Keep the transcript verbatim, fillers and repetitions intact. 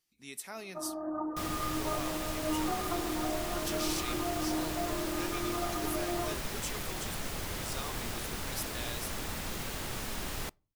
the Italians were just shameless. I mean, you look at the fact that Lucio Fulci's zombie was released as